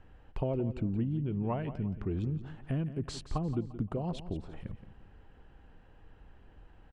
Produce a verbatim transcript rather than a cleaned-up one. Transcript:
taught him to read and write in prison, and expounded the gospel to him.